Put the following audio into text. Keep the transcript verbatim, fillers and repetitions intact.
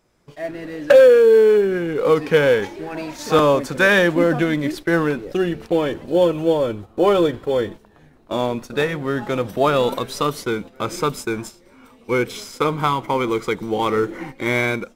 And it is hey, okay. So today we're doing experiment three point one one, boiling point. Um, today we're gonna boil a substance, a substance, which somehow probably looks like water, and